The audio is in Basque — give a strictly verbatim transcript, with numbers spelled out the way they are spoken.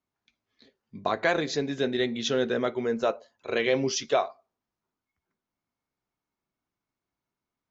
Bakarrik sentitzen diren gizon eta emakumeentzat reggae musika?